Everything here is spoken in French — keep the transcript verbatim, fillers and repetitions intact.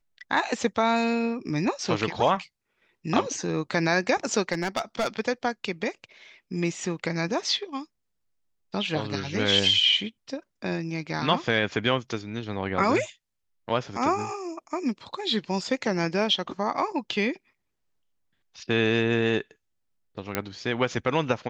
Ah, c'est pas. euh, Mais non, c'est Enfin, au je crois. Québec. Non, Ah, c'est au Canada. C'est au Canada. Pas- Peut-être pas Québec, mais c'est au Canada, sûr, hein. Attends, je vais attends, je je regarder. vais. Chute, euh, Non, Niagara. c'est c'est bien aux États-Unis, je viens de Ah oui? regarder. Ouais, c'est aux États-Unis. Ah, ah, mais pourquoi j'ai pensé Canada à chaque fois? Ah, ok. C'est. Attends, je regarde où c'est. Ouais, c'est pas loin de la